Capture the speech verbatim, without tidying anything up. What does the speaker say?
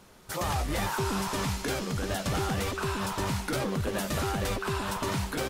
Club, yeah. Girl, look at that body. Girl, look at that body. Girl,